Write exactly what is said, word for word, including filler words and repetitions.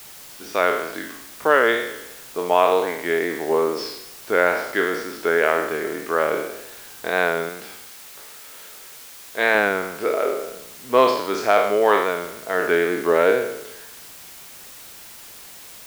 decided to pray, the model he gave was to ask, give us this day our daily bread. And, and uh, most of us have more than our daily bread.